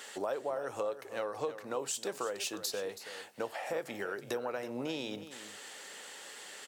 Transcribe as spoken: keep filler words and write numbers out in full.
light wire hook, or hook no stiffer, I should say, no heavier than what I need